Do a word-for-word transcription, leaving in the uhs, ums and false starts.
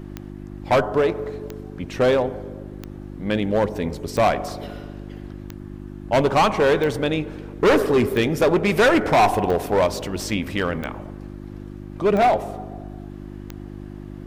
heartbreak, betrayal, many more things besides. On the contrary, there's many earthly things that would be very profitable for us to receive here and now. Good health,